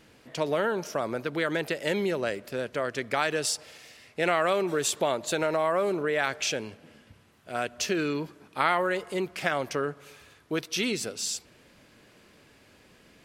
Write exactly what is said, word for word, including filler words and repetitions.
to learn from and that we are meant to emulate, that are to guide us in our own response and in our own reaction uh, to our encounter with Jesus.